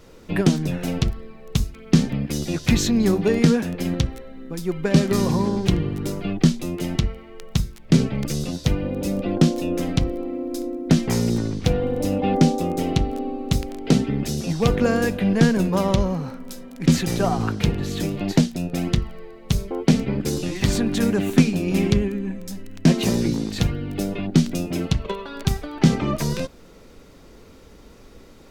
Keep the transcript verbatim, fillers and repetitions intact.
Gun. You're kissing your baby while you beg her home. You walk like an animal, it's so dark in the street. Listen to the fear at your feet.